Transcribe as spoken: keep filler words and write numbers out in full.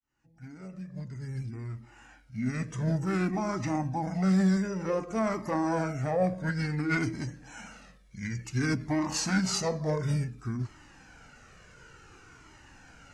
J'ai trouvé ma jambornée à Tata Jean-Pouillet. Il était passé sa barrique.